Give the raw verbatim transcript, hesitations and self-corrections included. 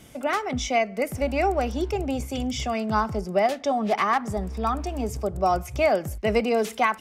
Instagram and shared this video where he can be seen showing off his well-toned abs and flaunting his football skills. The video's caption